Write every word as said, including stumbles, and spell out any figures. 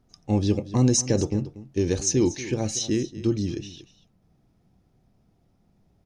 Environ un escadron est versé aux cuirassiers d'Olivet.